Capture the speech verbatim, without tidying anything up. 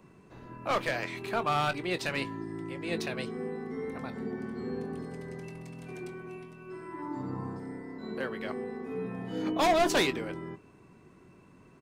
Okay, come on, give me a Timmy. Give me a Timmy. Come on. There we go. Oh, that's how you do it.